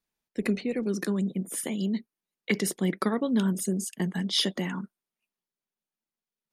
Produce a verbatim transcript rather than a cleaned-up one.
The computer was going insane. It displayed garbled nonsense and then shut down.